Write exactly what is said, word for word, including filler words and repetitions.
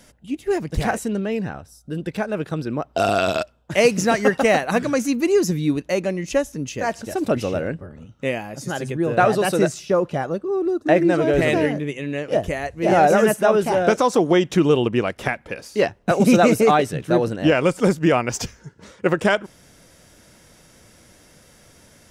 You do have a cat. The cat's in the main house. The, the cat never comes in my... Uh. Egg's not your cat. How come I see videos of you with egg on your chest and shit? That's sometimes I'll let her in. Bernie. Yeah, it's not a real. That was also that's his show cat. Like, oh look, egg never goes pandering to the internet yeah. with cat videos. Yeah, that was that was. Uh, that's also way too little to be like cat piss. Yeah. Also, that was Isaac. That wasn't egg. Yeah, let's let's be honest. If a cat